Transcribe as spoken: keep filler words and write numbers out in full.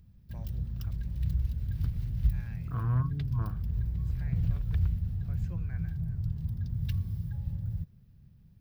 ป.หก ครับใช่อ๋อใช่เพราะเพราะช่วงนั้นอ่ะ